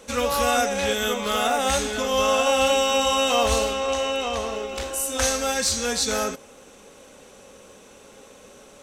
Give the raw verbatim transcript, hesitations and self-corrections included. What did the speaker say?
رو خرج من کن مثل مشق شب